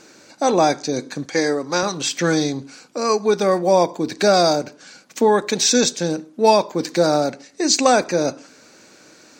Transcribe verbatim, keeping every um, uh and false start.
I like to compare a mountain stream uh, with our walk with God. For a consistent walk with God is like a